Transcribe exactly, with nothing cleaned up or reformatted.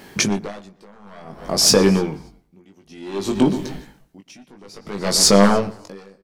Continuidade, então, a, a série no, no livro de Êxodo. O título dessa pregação é